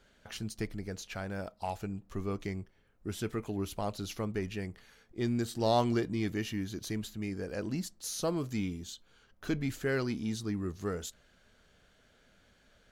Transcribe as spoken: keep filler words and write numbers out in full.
actions taken against China, often provoking reciprocal responses from Beijing. In this long litany of issues, it seems to me that at least some of these could be fairly easily reversed.